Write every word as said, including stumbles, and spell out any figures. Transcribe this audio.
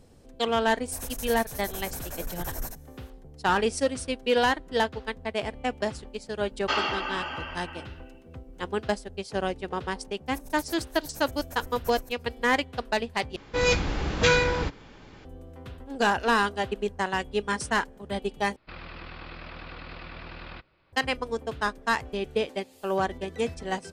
kelola Rizky Bilar dan Lesti Kejora. Soal isu Rizky Bilar dilakukan K D R T, Basuki Surojo pun mengaku kaget. Namun Basuki Surojo memastikan kasus tersebut tak membuatnya menarik kembali hadiah. Enggak lah, enggak diminta lagi, masa udah dikasih. Kan emang untuk kakak, dedek, dan keluarganya jelas